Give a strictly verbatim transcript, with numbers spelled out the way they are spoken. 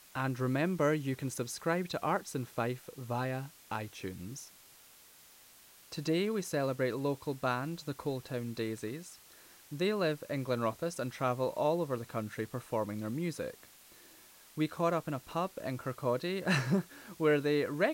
And remember, you can subscribe to Arts in Fife via iTunes. Today we celebrate local band the Coaltown Daisies. They live in Glenrothes and travel all over the country performing their music. We caught up in a pub in Kirkcaldy where they